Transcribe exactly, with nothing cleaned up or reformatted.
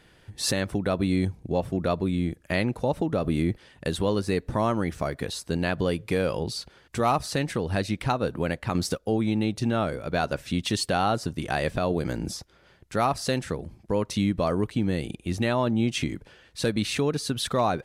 Sample W, Waffle W, and Quaffle W, as well as their primary focus, the NAB League Girls, Draft Central has you covered when it comes to all you need to know about the future stars of the A F L Women's. Draft Central, brought to you by Rookie Me, is now on YouTube, so be sure to subscribe